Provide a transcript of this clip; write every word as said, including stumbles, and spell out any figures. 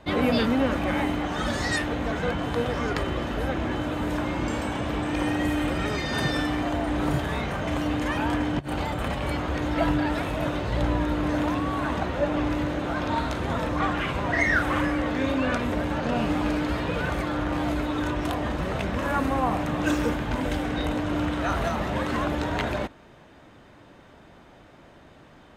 هي من هنا.